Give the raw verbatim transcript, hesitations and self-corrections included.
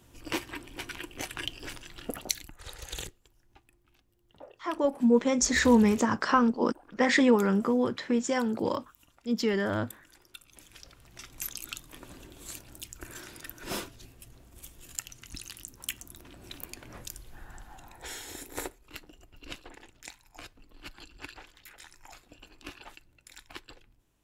泰国恐怖片其实我没咋看过，但是有人跟我推荐过。你觉得